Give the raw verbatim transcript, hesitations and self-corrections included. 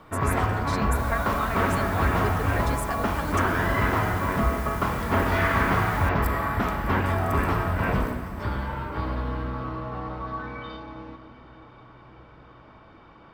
Cell machines, heart monitors, and more with the purchase of a Peloton.